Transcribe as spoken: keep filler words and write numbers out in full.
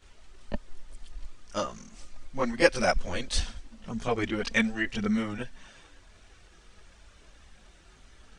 Um, when we get to that point, I'll probably do it en route to the moon.